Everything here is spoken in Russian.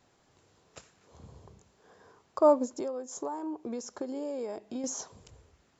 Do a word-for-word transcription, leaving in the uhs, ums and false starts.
как сделать слайм без клея из